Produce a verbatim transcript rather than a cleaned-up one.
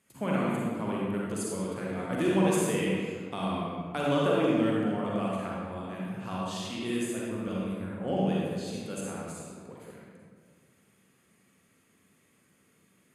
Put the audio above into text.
point out how we ripped the spoiler tag out. I did want to say, um, I love that we learn more about Kamala and how she is like rebelling in her own way because she does have a